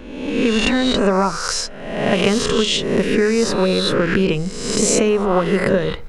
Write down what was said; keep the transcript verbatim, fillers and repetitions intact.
He returned to the rocks, against which the furious waves were beating, to save what he could.